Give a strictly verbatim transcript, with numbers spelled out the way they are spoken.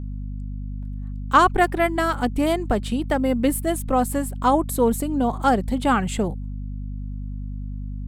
આ પ્રકરણના અધ્યયન પછી તમે બિઝનેસ પ્રોસેસ આઉટસોર્સિંગનો અર્થ જાણશો.